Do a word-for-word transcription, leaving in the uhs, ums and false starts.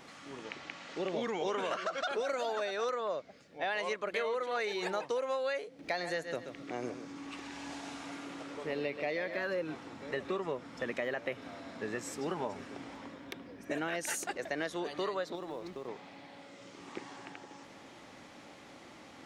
Urbo. Urbo. Urbo. Urbo, güey, Urbo. Me van a decir, ¿por qué Urbo y no Turbo, güey? Cálense esto. Se le cayó acá del, del turbo, se le cayó la T. Entonces es Urbo. Este no es, este no es Turbo, es Urbo, es Turbo.